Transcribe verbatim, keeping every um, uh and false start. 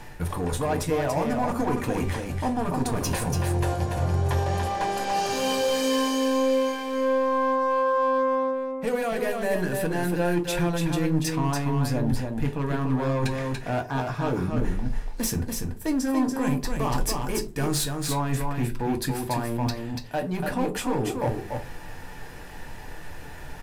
Of course, right here on the Monocle Weekly, on Monocle twenty-four. Here we are again then, Fernando, challenging times and people around the world uh, at home. Listen, listen, things aren't great, but it does drive people to find a new cultural